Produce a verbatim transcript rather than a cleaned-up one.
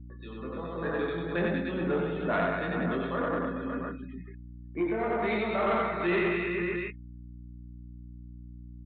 com cento e dois anos de idade, cento e dois por ano. Então, assim, não dá para dizer